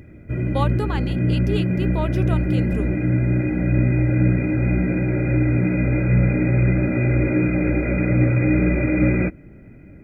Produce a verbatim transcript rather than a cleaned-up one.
বর্তমানে এটি একটি পর্যটন কেন্দ্র।